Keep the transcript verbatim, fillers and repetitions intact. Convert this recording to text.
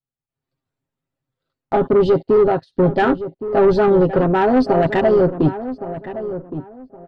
El projectil va explotar, causant-li cremades de la cara i el pit.